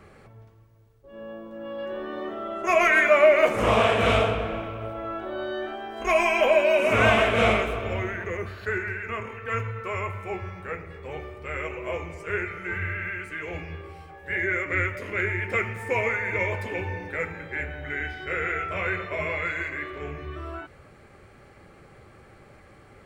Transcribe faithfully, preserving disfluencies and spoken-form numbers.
himmlische dein Heiligtum.